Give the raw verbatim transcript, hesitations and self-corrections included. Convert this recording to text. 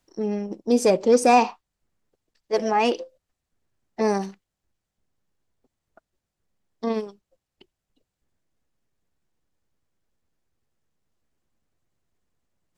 Ừm, mình sẽ thuê xe, xe máy. Ừ. Ừ.